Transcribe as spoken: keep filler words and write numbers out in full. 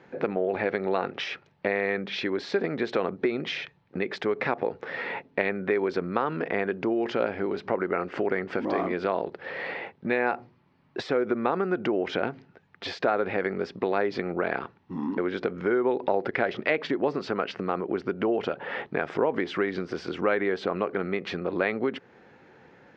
at the mall having lunch, and she was sitting just on a bench next to a couple, and there was a mum and a daughter who was probably around fourteen, fifteen right. years old. Now, so the mum and the daughter just started having this blazing row. Mm. It was just a verbal altercation. Actually, it wasn't so much the mum, it was the daughter. Now, for obvious reasons, this is radio, so I'm not going to mention the language.